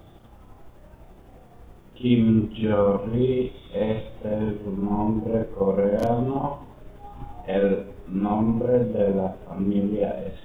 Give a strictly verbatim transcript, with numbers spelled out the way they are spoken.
Kim Jong-il este un nombre coreano. El nombre de la familia es